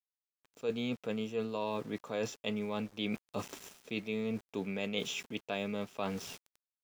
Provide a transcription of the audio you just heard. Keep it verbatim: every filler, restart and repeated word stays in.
Indonesian law requires anyone deemed A fiduciary to manage retirement funds